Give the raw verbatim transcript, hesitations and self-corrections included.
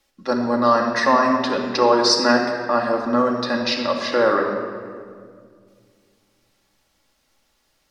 Then when I'm trying to enjoy a snack, I have no intention of sharing.